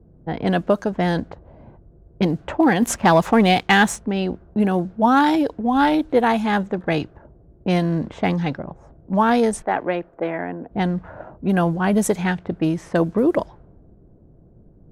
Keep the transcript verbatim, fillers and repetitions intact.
uh, in a book event in Torrance, California, asked me, you know, why, why did I have the rape in Shanghai Girls? Why is that rape there? And, and, you know, why does it have to be so brutal?